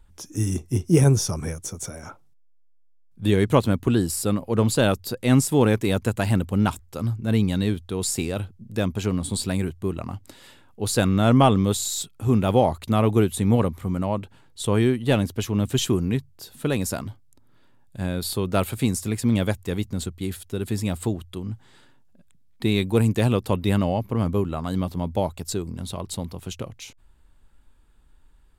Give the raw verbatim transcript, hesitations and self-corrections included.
i, i, i ensamhet så att säga. Vi har ju pratat med polisen och de säger att en svårighet är att detta händer på natten när ingen är ute och ser den personen som slänger ut bullarna. Och sen när Malmös hundar vaknar och går ut sin morgonpromenad så har ju gärningspersonen försvunnit för länge sedan. Så därför finns det liksom inga vettiga vittnesuppgifter, det finns inga foton. Det går inte heller att ta D N A på de här bullarna i och med att de har bakats i ugnen så allt sånt har förstörts.